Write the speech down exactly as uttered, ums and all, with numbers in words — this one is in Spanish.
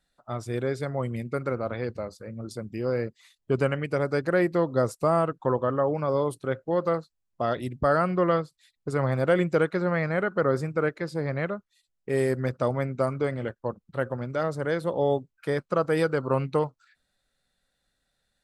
hacer ese movimiento entre tarjetas, en el sentido de yo tener mi tarjeta de crédito, gastar, colocarla una, dos, tres cuotas, para ir pagándolas, que se me genera el interés que se me genere, pero ese interés que se genera eh, me está aumentando en el score. ¿Recomiendas hacer eso o qué estrategias de pronto